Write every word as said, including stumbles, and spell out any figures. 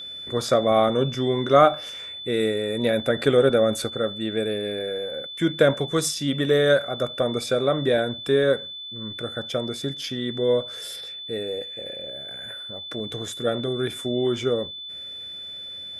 po' savano, giungla e niente, anche loro devono sopravvivere più tempo possibile adattandosi all'ambiente, mh, procacciandosi il cibo e, e, appunto costruendo un rifugio.